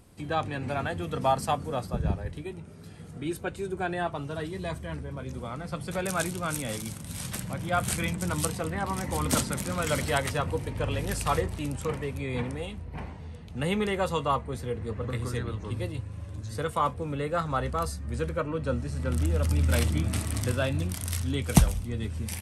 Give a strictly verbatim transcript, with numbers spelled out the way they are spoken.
सीधा आपने अंदर आना है, जो दरबार साहब को रास्ता जा रहा है, ठीक है जी। बीस पच्चीस दुकानें आप अंदर आइए, लेफ्ट हैंड पे हमारी दुकान है, सबसे पहले हमारी दुकान ही आएगी। बाकी आप स्क्रीन पे नंबर चल रहे हैं, आप हमें कॉल कर सकते हो, हमारे लड़के आगे से आपको पिक कर लेंगे। साढ़े तीन सौ रुपये की रेंज में नहीं मिलेगा सौदा आपको इस रेट के ऊपर कहीं से भी, ठीक है जी। सिर्फ आपको मिलेगा हमारे पास, विजिट कर लो जल्दी से जल्दी और अपनी वैरायटी डिज़ाइनिंग लेकर जाओ। ये देखिए